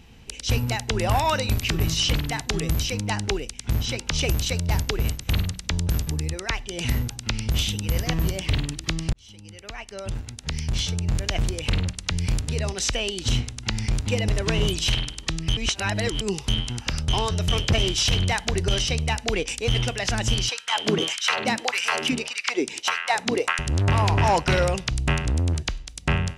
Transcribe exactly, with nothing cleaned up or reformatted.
Shake that booty, all of you cuties. Shake that booty, shake that booty. Shake, shake, shake that booty. Booty to the right, yeah. Shake it to the left, yeah. Shake it to the right, girl. Shake it to the left, yeah. Get on the stage. Get him in the rage. We snipe it on the front page. Shake that booty, girl. Shake that booty. In the club, let's not see. Shake that booty. Shake that booty. Hey, cutie, cutie, cutie. Shake that booty. Oh, oh, girl.